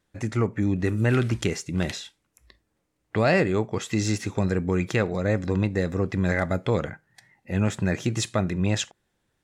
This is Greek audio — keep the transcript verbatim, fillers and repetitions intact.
τιτλοποιούνται μελλοντικές τιμές. Το αέριο κοστίζει στη χονδρεμπορική αγορά εβδομήντα ευρώ τη μεγαβατόρα, ενώ στην αρχή της πανδημίας